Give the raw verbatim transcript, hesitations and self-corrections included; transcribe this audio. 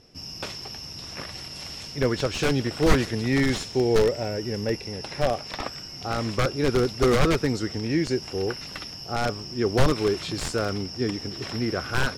you know, which I've shown you before, you can use for uh, you know, making a cut. Um, but you know, there, there are other things we can use it for. Uh, you know, one of which is um, you know, you can, if you need a hat,